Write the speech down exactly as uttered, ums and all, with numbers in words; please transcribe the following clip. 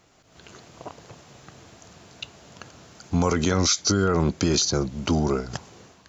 моргенштерн песня дура